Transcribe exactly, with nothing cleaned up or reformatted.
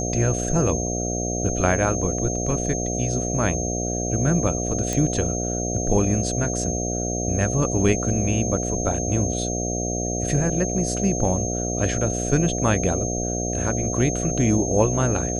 "Dear fellow," replied Albert with perfect ease of mind, "remember for the future Napoleon's maxim, 'Never awaken me but for bad news.' If you had let me sleep on, I should have finished my gallop, and have been grateful to you all my life.